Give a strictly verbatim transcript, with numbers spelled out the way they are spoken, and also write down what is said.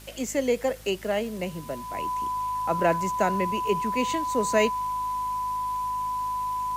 इसे लेकर एक राय नहीं बन पाई थी। अब राजस्थान में भी एजुकेशन सोसाइटी